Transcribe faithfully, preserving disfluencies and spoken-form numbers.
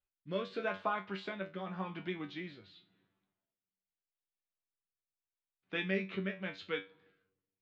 Most of that five percent have gone home to be with Jesus. They made commitments, but